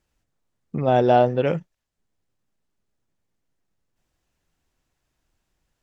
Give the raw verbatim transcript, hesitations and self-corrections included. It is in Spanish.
Malandro.